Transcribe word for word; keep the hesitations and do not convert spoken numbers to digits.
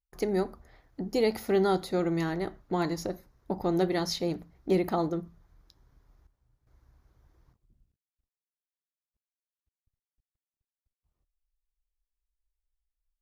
vaktim yok. Direkt fırına atıyorum yani maalesef. O konuda biraz şeyim, geri kaldım.